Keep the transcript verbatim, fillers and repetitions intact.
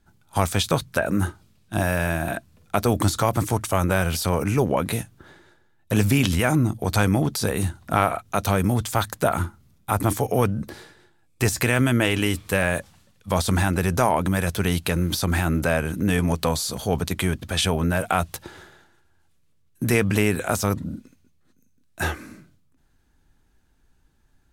har förstått den. Eh, att okunskapen fortfarande är så låg. Eller viljan att ta emot sig. Att ta emot fakta. Att man får, och det skrämmer mig lite vad som händer idag med retoriken som händer nu mot oss H B T Q-personer. Att det blir, alltså...